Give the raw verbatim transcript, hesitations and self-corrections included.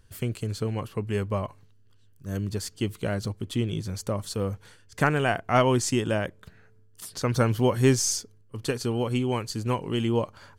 thinking so much probably about um, just give guys opportunities and stuff. So it's kind of like, I always see it like sometimes what his objective, what he wants is not really what